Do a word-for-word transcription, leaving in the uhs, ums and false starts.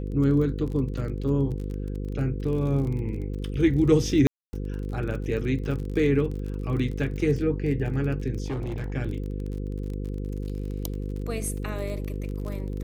no he vuelto con tanto, tanto um, rigurosidad a la tierrita, pero ahorita, ¿qué es lo que llama la atención ir a Cali? Pues a ver, ¿qué te cuento?